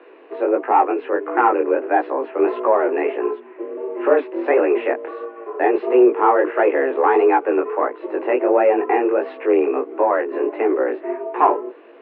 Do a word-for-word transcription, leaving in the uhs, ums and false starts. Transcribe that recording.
of the province were crowded with vessels from a score of nations. First sailing ships, then steam-powered freighters lining up in the ports to take away an endless stream of boards and timbers, pulp,